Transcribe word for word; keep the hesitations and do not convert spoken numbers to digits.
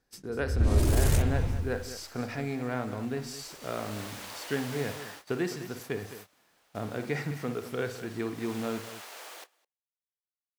So that's a mode there, and that, that's kind of hanging around on this um, string here. So this is the fifth. Um, again, from the first bit, you'll, you'll know